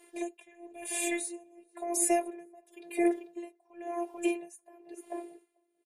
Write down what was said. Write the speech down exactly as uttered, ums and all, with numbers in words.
avec une fusée conserve le matricule, les couleurs et le stade.